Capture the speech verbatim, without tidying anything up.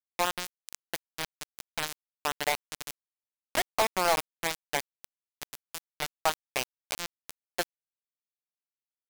overall